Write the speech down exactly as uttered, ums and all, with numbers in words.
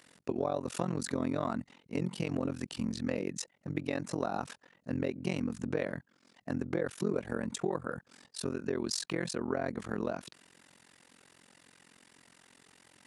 But while the fun was going on, in came one of the king's maids, and began to laugh and make game of the bear. And the bear flew at her and tore her, so that there was scarce a rag of her left.